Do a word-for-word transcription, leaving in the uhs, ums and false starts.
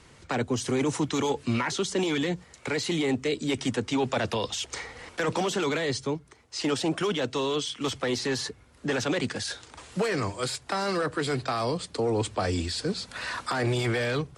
para construir un futuro más sostenible, resiliente y equitativo para todos. Pero ¿cómo se logra esto si no se incluye a todos los países de las Américas? Bueno, están representados todos los países a nivel